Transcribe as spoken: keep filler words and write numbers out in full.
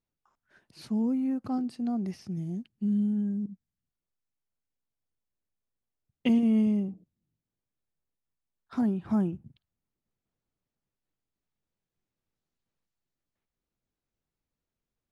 そういう感じなんですね。うーん。ええ、はい、はい。